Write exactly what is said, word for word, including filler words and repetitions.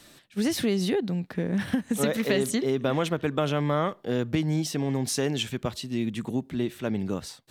Je vous ai sous les yeux, donc euh, c'est ouais, plus facile. Et, et ben moi, je m'appelle Benjamin. Euh, Benny, c'est mon nom de scène. Je fais partie des, du groupe Les Flamingos.